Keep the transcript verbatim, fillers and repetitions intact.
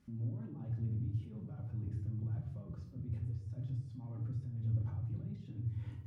more likely to be killed by police than black folks, but because it's such a smaller percentage of the population,